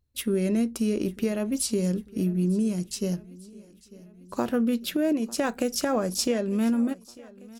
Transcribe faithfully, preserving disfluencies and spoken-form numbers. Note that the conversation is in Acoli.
cwene tye i pyera abicel i wi mia acel. Koto bene cwe ni cake cawa acel meno